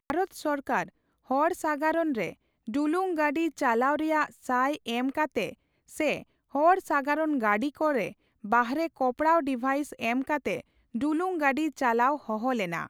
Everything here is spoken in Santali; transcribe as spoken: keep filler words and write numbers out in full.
ᱵᱷᱟᱨᱚᱛ ᱥᱚᱨᱠᱟᱨ ᱦᱚᱲ ᱥᱟᱜᱟᱲᱚᱱ ᱨᱮ ᱰᱩᱞᱩᱝ ᱜᱟᱹᱰᱤ ᱪᱟᱞᱟᱣ ᱨᱮᱭᱟᱜ ᱥᱟᱭ ᱮᱢ ᱠᱟᱛᱮ ᱥᱮ ᱦᱚᱲ ᱥᱟᱜᱟᱲᱚᱱ ᱜᱟᱹᱰᱤ ᱠᱚ ᱨᱮ ᱵᱟᱦᱨᱮ ᱠᱚᱯᱲᱟᱣ ᱰᱤᱵᱷᱟᱭᱤᱥ ᱮᱢ ᱠᱟᱛᱮ ᱰᱩᱞᱩᱝ ᱜᱟᱹᱰᱤ ᱪᱟᱞᱟᱣ ᱦᱚᱦᱚ ᱞᱮᱱᱟ ᱾